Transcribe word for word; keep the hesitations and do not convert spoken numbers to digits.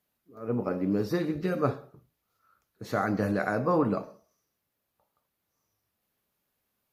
المغرب غادي مازال قدامه، واش عنده لعابة ولا؟